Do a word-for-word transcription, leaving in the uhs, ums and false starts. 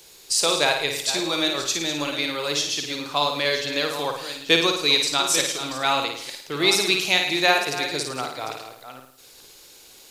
so that if two women or two men want to be in a relationship, you can call it marriage, and therefore, biblically, it's not sexual immorality. The reason we can't do that is because we're not God.